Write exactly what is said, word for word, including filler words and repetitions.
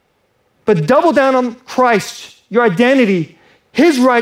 But double down on Christ, your identity, his right